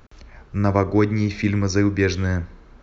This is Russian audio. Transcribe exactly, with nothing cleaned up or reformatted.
новогодние фильмы зарубежные